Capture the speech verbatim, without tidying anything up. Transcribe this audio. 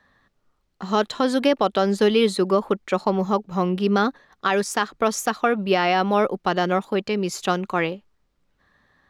হঠযোগে পতঞ্জলীৰ যোগসূত্ৰসমূহক ভংগিমা আৰু শ্বাস প্ৰশ্বাসৰ ব্যায়ামৰ উপাদানৰ সৈতে মিশ্ৰণ কৰে।